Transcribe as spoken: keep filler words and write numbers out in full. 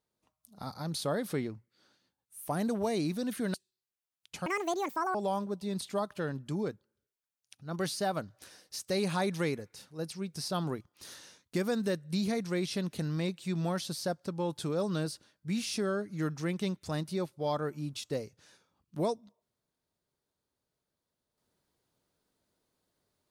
I- I'm sorry for you. Find a way, even if you're not, turn on a video and follow along with the instructor and do it. Number seven, stay hydrated. Let's read the summary. Given that dehydration can make you more susceptible to illness, be sure you're drinking plenty of water each day. Well,